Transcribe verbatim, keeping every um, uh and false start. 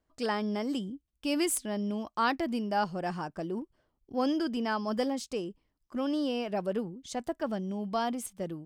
ಆಕ್ಲ್ಯಾಂಡ್‌ನಲ್ಲಿ ಕಿವಿಸ್‌ರನ್ನು ಆಟದಿಂದ ಹೊರಹಾಕಲು ಒಂದು ದಿನ ಮೊದಲಷ್ಟೇ ಕ್ರೊನಿಯೆ‌ರವರು ಶತಕವನ್ನು ಬಾರಿಸಿದರು.